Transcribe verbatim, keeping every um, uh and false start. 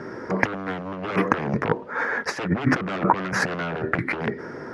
Poté nel miglior tempo, seguito dal connazionale Piquet.